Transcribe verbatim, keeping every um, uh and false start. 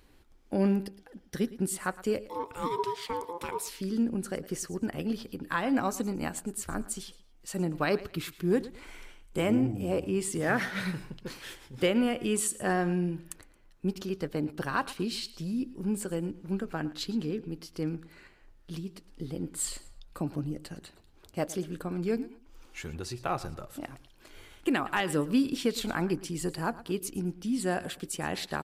Und drittens habt ihr in ganz vielen unserer Episoden, eigentlich in allen außer den ersten zwanzig, seinen Vibe gespürt. Denn er ist, ja, denn er ist ähm, Mitglied der Band Bratfisch, die unseren wunderbaren Jingle mit dem Lied Lenz komponiert hat. Herzlich willkommen, Jürgen. Schön, dass ich da sein darf. Ja. Genau, also wie ich jetzt schon angeteasert habe, geht es in dieser Spezialstaffel